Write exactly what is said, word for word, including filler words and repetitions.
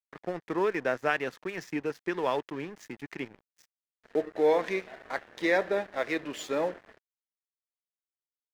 controle das áreas conhecidas pelo alto índice de crimes. Ocorre a queda, a redução